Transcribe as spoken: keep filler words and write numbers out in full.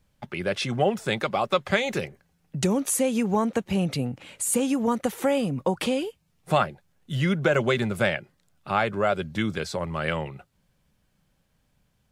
Be that she won't think about the painting. Don't say you want the painting. Say you want the frame, okay? Fine. You'd better wait in the van. I'd rather do this on my own.